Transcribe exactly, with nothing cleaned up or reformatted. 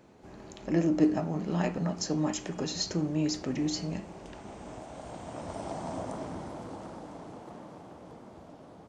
A little bit I won't lie, but not so much because it's still me who's producing it.